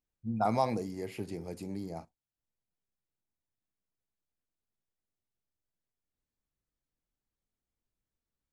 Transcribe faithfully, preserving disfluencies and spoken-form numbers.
难忘的一些事情和经历啊。